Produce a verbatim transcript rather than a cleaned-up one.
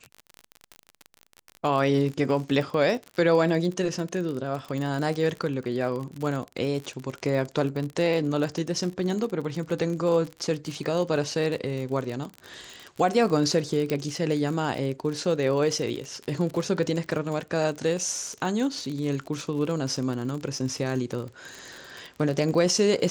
Ay, qué complejo, ¿eh? Pero bueno, qué interesante tu trabajo y nada, nada que ver con lo que yo hago. Bueno, he hecho porque actualmente no lo estoy desempeñando, pero por ejemplo tengo certificado para ser eh, guardia, ¿no? Guardia o conserje, que aquí se le llama eh, curso de O S diez. Es un curso que tienes que renovar cada tres años y el curso dura una semana, ¿no? Presencial y todo. Bueno, tengo ese,